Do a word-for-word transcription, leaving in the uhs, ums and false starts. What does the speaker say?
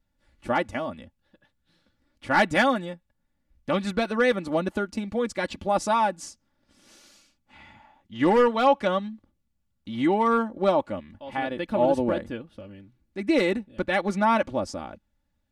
Tried telling you. Tried telling you. Don't just bet the Ravens. one to thirteen points. Got you plus odds. You're welcome. You're welcome. Also, Had it they covered all the, the spread way. Too, so I mean. They did, yeah. But that was not at plus odd.